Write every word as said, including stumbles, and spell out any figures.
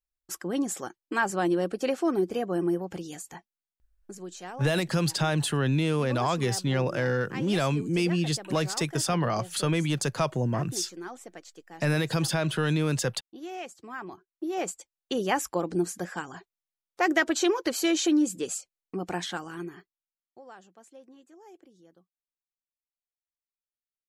вынесла, названивая по телефону и требуя моего приезда. Then it comes time to renew in August, and you're, or, you know, maybe you just like to take the summer off, so maybe it's a couple of months. And then it comes time to renew in September. Есть, мамо, есть. И я скорбно вздыхала. Тогда почему ты все еще не здесь? Вопрошала она. Улажу последние дела и приеду.